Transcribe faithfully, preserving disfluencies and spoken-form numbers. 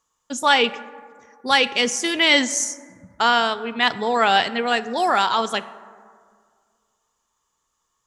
was like, like as soon as uh, we met Laura and they were like, Laura, I was like,